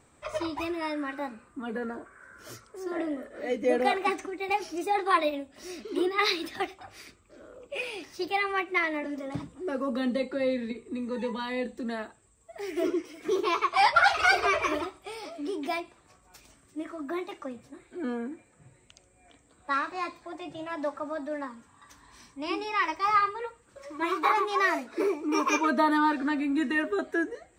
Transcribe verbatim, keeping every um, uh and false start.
chicken కాదు mutton mutton చూడు chicken కట్టుకుంటే ఎపిసోడ్ పాడాడు గినా చికెన్ మటన్ అని అడుగుతాడా నాకు ఒక గంట ఎక్కువ నేను కొద్దిగా బాగా ఎడుతున్నా నీకు ఒక గంట ఎక్కువ అవుతున్నా తాత చచ్చిపోతే తినా దొక్కపోద్దు ఉండాలి నేను తినాలి కదా అమ్ములు మన ఇద్దరం తినాలి దొక్కపోద్దు అనే వరకు నాకు ఇంకే తేడిపోతుంది